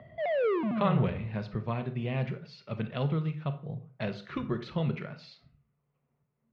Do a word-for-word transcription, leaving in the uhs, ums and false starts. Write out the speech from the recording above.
Conway has provided the address of an elderly couple as Kubrick's home address.